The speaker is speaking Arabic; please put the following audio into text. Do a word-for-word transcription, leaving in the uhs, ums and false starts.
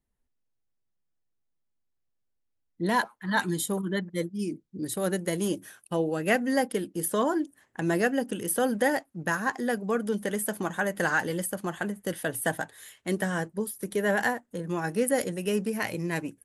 لا لا، مش هو ده الدليل، مش هو ده الدليل. هو جاب لك الايصال. اما جاب لك الايصال ده بعقلك برضو، انت لسه في مرحله العقل، لسه في مرحله الفلسفه. انت هتبص كده بقى المعجزه اللي جاي بيها النبي.